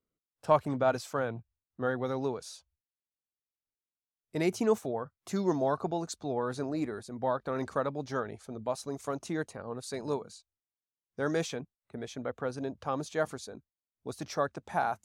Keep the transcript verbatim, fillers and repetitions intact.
talking about his friend, Meriwether Lewis. In eighteen oh four, two remarkable explorers and leaders embarked on an incredible journey from the bustling frontier town of Saint Louis. Their mission, commissioned by President Thomas Jefferson, was to chart the path